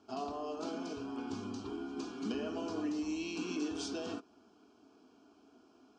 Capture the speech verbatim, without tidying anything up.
Our memories that